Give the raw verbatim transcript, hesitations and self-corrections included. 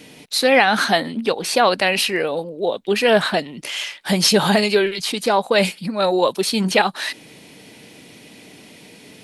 虽然很有效，但是我不是很很喜欢的就是去教会，因为我不信教。